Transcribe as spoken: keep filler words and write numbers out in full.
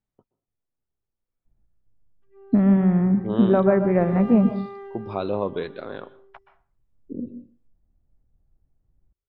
হুম। হুম। Blogger বিড়াল নাকি? খুব ভালো হবে এটা।